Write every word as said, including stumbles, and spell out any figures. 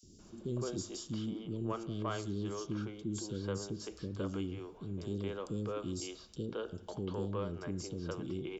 N C T one five zero three two seven six W and date of birth is eighth October nineteen seventy-eight.